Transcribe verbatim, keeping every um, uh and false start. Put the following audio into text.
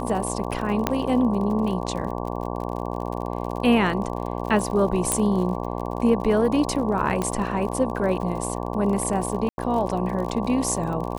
possessed a kindly and winning nature, and, as will be seen, the ability to rise to heights of greatness when necessity called on her to do so.